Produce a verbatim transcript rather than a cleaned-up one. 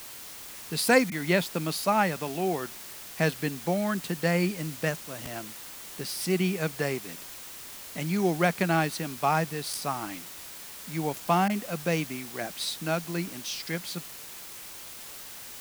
The Savior, yes, the Messiah, the Lord, has been born today in Bethlehem, the city of David. And you will recognize him by this sign. You will find a baby wrapped snugly in strips of